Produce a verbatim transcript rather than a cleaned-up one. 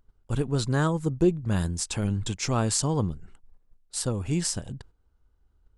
But it was now the big man's turn to try Solomon. So he said,